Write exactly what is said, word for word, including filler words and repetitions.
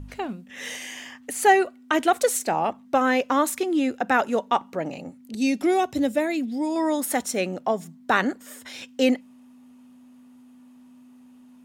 Come. So I'd love to start by asking you about your upbringing. You grew up in a very rural setting of Banff in